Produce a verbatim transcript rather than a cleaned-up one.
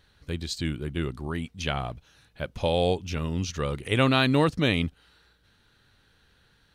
They just do they do a great job at Paul Jones Drug, eight oh nine North Main.